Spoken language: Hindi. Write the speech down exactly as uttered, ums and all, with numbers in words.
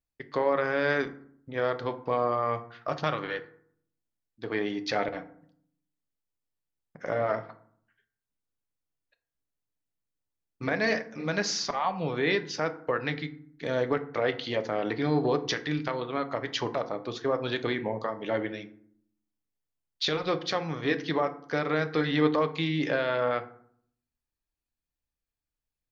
एक और है या तो अ, अथर्ववेद। देखो ये चार है। अ, मैंने मैंने सामवेद शायद पढ़ने की अ, एक बार ट्राई किया था, लेकिन वो बहुत जटिल था, उसमें काफी छोटा था, तो उसके बाद मुझे कभी मौका मिला भी नहीं। चलो, तो अच्छा हम वेद की बात कर रहे हैं, तो ये बताओ कि अ,